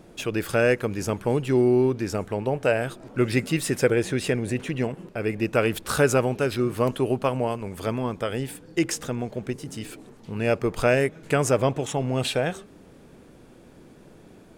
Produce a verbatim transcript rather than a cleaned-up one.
sur des frais comme des implants audio, des implants dentaires. L'objectif, c'est de s'adresser aussi à nos étudiants avec des tarifs très avantageux, vingt euros par mois, donc vraiment un tarif extrêmement compétitif. On est à peu près quinze à vingt pour cent moins cher